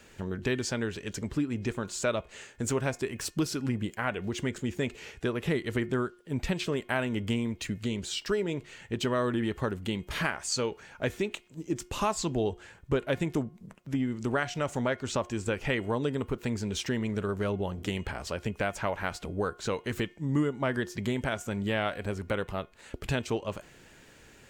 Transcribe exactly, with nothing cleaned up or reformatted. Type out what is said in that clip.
data centers, it's a completely different setup, and so it has to explicitly be added, which makes me think that, like, hey, if they're intentionally adding a game to game streaming, it should already be a part of Game Pass. So I think it's possible, but I think the the the rationale for Microsoft is that, hey, we're only going to put things into streaming that are available on Game Pass. I think that's how it has to work. So if it migrates to Game Pass, then yeah, it has a better pot- potential of